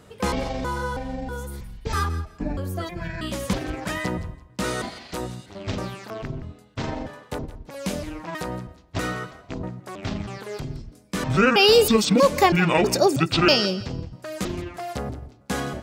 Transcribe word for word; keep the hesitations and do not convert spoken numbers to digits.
There is smoke coming out of the train.